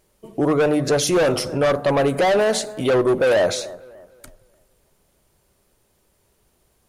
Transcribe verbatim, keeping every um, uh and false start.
Organitzacions nord-americanes i europees.